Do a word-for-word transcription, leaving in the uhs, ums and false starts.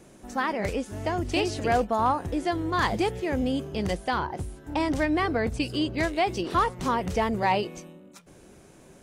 platter is so tasty. Fish roe ball is a must. Dip your meat in the sauce. And remember to eat your veggies. Hot pot done right.